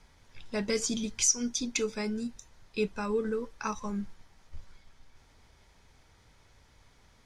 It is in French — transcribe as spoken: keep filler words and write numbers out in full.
La basilique Santi Giovanni e Paolo à Rome.